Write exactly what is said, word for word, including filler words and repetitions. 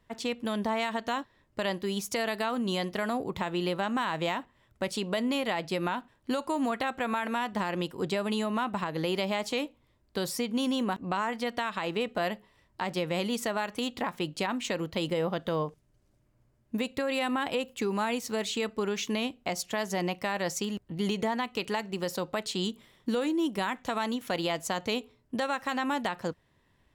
ચેપ નોંધાયા હતા, પરંતુ ઈસ્ટર અગાઉ નિયંત્રણો ઉઠાવી લેવામાં આવ્યા પછી બંને રાજ્યમાં લોકો મોટા પ્રમાણમાં ધાર્મિક ઉજવણીઓમાં ભાગ લઈ રહ્યા છે. તો સિડનીની બહાર જતા હાઈવે પર આજે વહેલી સવારથી ટ્રાફિક જામ શરૂ થઈ ગયો હતો. વિક્ટોરિયામાં એક ચુમ્માળીસ વર્ષીય પુરુષને એસ્ટ્રાઝેનેકા રસી લીધાના કેટલાક દિવસો પછી લોહીની ગાંઠ થવાની ફરિયાદ સાથે દવાખાનામાં દાખલ